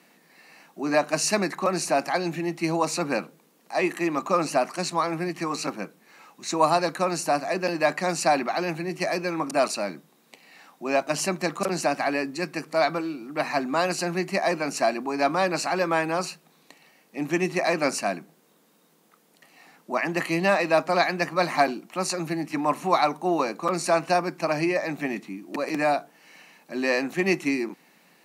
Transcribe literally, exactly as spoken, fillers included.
وإذا قسمت كونستانت على الانفينيتي هو صفر، أي قيمة كونستانت قسمه على الانفينيتي هو صفر. وسوى هذا الكونستانت أيضا إذا كان سالب على الانفينيتي أيضا المقدار سالب. وإذا قسمت الكونستانت على جدتك طلع بالمحل ماينس انفينيتي أيضا سالب، وإذا ماينس على ماينس انفينيتي أيضا سالب. وعندك هنا إذا طلع عندك بالحل بلس انفينيتي مرفوع القوة كونستانت ثابت ترى هي انفينيتي، وإذا الانفينيتي